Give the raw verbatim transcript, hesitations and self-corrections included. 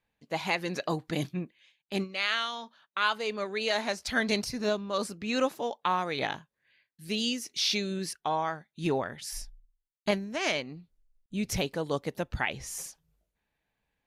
the heavens open. And now Ave Maria has turned into the most beautiful aria. These shoes are yours. And then you take a look at the price.